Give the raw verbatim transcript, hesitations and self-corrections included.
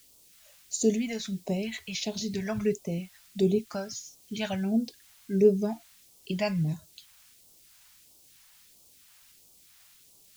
Celui de son père est chargé de l'Angleterre, de l'Écosse, l'Irlande, le Levant et Danemark.